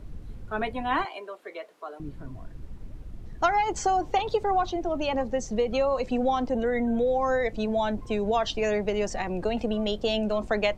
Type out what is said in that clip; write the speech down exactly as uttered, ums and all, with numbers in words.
Comment nyo nga, and don't forget to follow me for more. Alright, so thank you for watching until the end of this video. If you want to learn more, if you want to watch the other videos I'm going to be making, don't forget